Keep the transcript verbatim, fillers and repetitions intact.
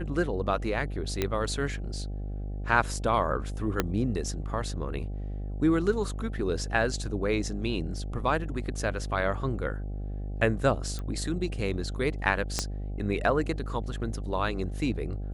little about the accuracy of our assertions. Half-starved through her meanness and parsimony, we were little scrupulous as to the ways and means, provided we could satisfy our hunger, and thus we soon became as great adepts in the elegant accomplishments of lying and thieving